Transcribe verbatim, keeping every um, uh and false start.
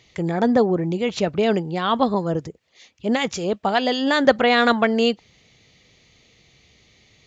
நடந்த ஒரு நிகழ்ச்சி அப்படியே அவனுக்கு ஞாபகம் வருது. என்னாச்சு, பகலெல்லாம் அந்த பிரயாணம் பண்ணி